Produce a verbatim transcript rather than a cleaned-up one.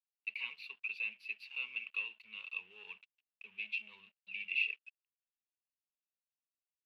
the Council presents its Herman Goldner Award to regional leadership.